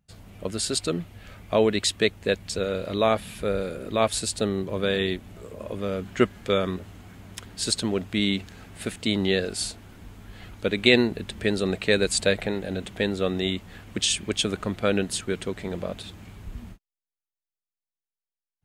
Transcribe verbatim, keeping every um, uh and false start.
of the system. I would expect that uh, a life uh, life system of a of a drip um, system would be fifteen years. But again, it depends on the care that's taken, and it depends on the which which of the components we're talking about.